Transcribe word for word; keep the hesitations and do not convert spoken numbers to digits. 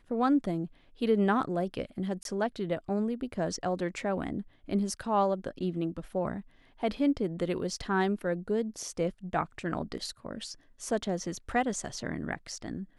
For one thing, he did not like it and had selected it only because Elder Trowin, in his call of the evening before, had hinted that it was time for a good, stiff doctrinal discourse, such as his predecessor in Rexton,